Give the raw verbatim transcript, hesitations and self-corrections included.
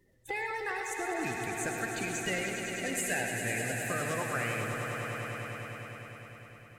Fairly nice little week, except for Tuesday and Saturday, for a little rain.